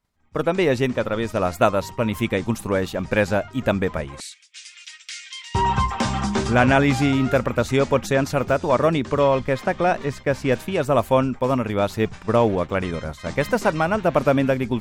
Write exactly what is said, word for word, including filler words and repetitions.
Però també hi ha gent que a través de les dades planifica i construeix empresa i també país. L'anàlisi i interpretació pot ser encertat o erroni, però el que està clar és que si et fies de la font poden arribar a ser prou aclaridores. Aquesta setmana el Departament d'Agricultura